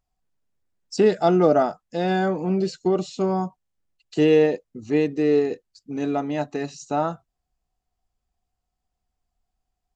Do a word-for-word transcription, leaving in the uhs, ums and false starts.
Sì, allora, è un discorso che vede nella mia testa